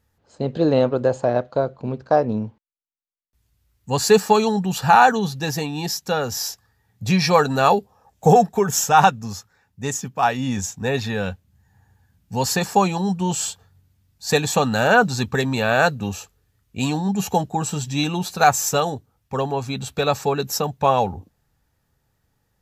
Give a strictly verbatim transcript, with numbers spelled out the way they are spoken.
Sempre lembro dessa época com muito carinho. Você foi um dos raros desenhistas de jornal concursados desse país, né, Jean? Você foi um dos selecionados e premiados em um dos concursos de ilustração promovidos pela Folha de São Paulo.